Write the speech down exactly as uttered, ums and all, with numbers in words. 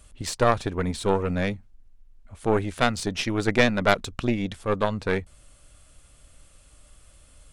He started when he saw Renée, for he fancied she was again about to plead for Dante.